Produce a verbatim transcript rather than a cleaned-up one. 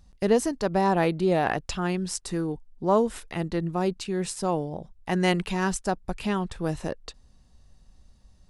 It isn't a bad idea at times to loaf and invite your soul, and then cast up account with it.